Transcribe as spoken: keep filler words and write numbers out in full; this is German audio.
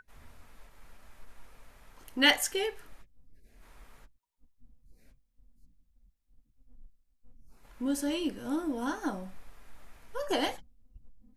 Netscape? Mosaic. Oh, wow. Okay.